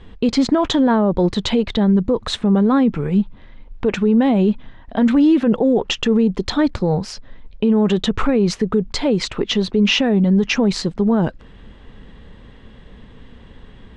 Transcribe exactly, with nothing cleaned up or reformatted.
It is not allowable to take down the books from a library, but we may, and we even ought to read the titles, in order to praise the good taste which has been shown in the choice of the work.